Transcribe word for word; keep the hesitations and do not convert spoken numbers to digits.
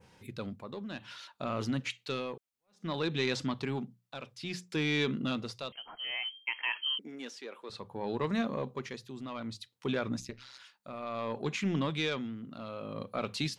и тому подобное. А, значит, у вас на лейбле, я смотрю, артисты достаточно не сверхвысокого уровня по части узнаваемости, популярности. Очень многие артисты